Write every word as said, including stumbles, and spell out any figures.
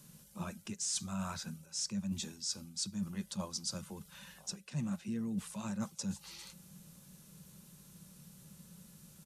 like Get Smart and the Scavengers and Suburban Reptiles and so forth. So he came up here all fired up to